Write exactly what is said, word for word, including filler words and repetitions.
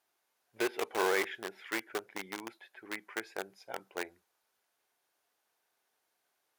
This operation is frequently used to represent sampling.